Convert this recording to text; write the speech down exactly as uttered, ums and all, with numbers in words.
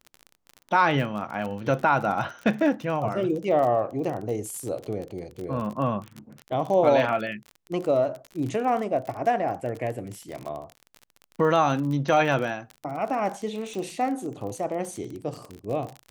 大爷嘛，哎，我们叫大大，挺好好像玩的。有点儿有点儿类似，对对对。嗯嗯，然后好嘞好嘞，那个你知道那个达达俩字儿该怎么写吗？不知道你教一下呗。达达其实是山字头下边儿写一个禾，